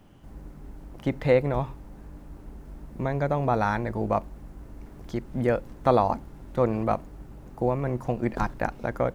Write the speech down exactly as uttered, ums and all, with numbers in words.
กิฟเทคเนาะมันก็ต้องบาลานซ์แต่กูแบบกิฟเยอะตลอดจนแบบกูว่ามันคงอึดอัดอะแล้วก็